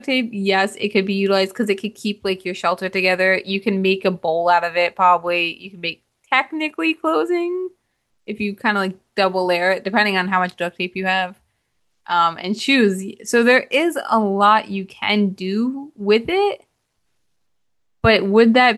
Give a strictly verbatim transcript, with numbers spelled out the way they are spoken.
tape, yes, it could be utilized because it could keep like your shelter together. You can make a bowl out of it, probably. You can make technically clothing if you kind of like double layer it, depending on how much duct tape you have. Um, and shoes. So there is a lot you can do with it. But would that